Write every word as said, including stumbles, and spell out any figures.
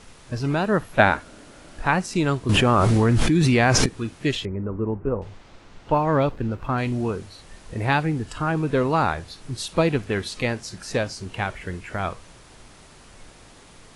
As a matter of fact, Patsy and Uncle John were enthusiastically fishing in the Little Bill, far up in the pine woods, and having the time of their lives in spite of their scant success in capturing trout.